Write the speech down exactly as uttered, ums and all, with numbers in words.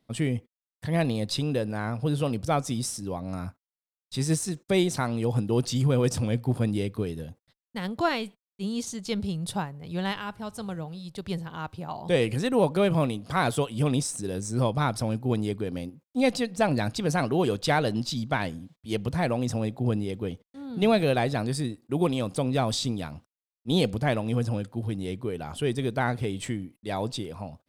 去看看你的亲人啊，或者说你不知道自己死亡啊，其实是非常有很多机会会成为孤魂野鬼的。难怪灵异事件频传呢，原来阿飘这么容易就变成阿飘。对，可是如果各位朋友你怕说以后你死了之后怕成为孤魂野鬼没，应该就这样讲，基本上如果有家人祭拜也不太容易成为孤魂野鬼、嗯、另外一个来讲就是如果你有宗教信仰你也不太容易会成为孤魂野鬼啦，所以这个大家可以去了解齁。